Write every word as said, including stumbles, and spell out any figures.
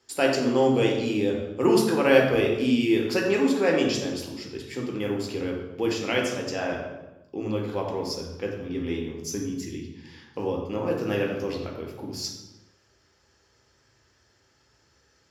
Кстати, много и русского рэпа, и... Кстати, не русского я меньше, наверное, слушаю. То есть почему-то мне русский рэп больше нравится, хотя у многих вопросы к этому явлению, ценителей. Вот, но это, наверное, тоже такой вкус.